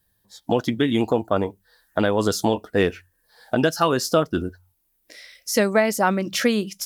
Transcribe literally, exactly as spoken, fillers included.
multi-billion company, and I was a small player. And that's how I started it. So Reza, I'm intrigued